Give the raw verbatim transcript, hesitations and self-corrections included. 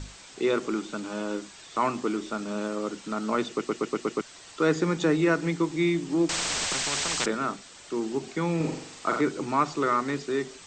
air pollution है, sound pollution है और इतना नॉइस, तो ऐसे में चाहिए आदमी को कि वो प्रिकॉशन करे ना, तो वो क्यों आखिर मास्क लगाने से